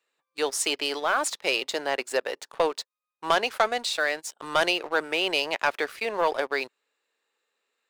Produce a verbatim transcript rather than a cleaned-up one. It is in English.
You'll see the last page in that exhibit, quote, money from insurance, money remaining after funeral arrangements.